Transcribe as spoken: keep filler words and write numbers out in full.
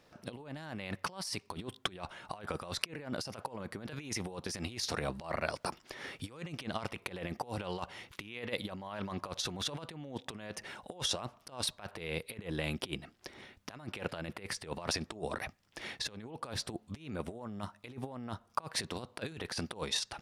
Luen ääneen klassikkojuttuja aikakauskirjan satakolmekymmentäviisivuotisen historian varrelta. Joidenkin artikkeleiden kohdalla tiede ja maailmankatsomus ovat jo muuttuneet, osa taas pätee edelleenkin. Tämänkertainen teksti on varsin tuore. Se on julkaistu viime vuonna, eli vuonna kaksituhattayhdeksäntoista.